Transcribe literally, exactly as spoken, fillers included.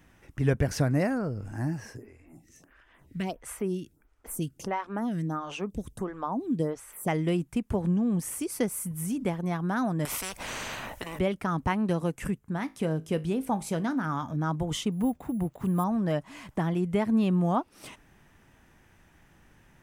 Puis le personnel, hein, c'est... Bien, c'est... C'est clairement un enjeu pour tout le monde. Ça l'a été pour nous aussi. Ceci dit, dernièrement, on a fait une belle campagne de recrutement qui a, qui a bien fonctionné. On a, on a embauché beaucoup, beaucoup de monde dans les derniers mois.